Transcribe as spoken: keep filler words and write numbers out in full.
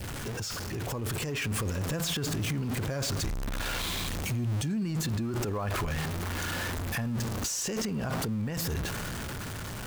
qualification for that. That's just a human capacity. You do need to do it the right way. And setting up the method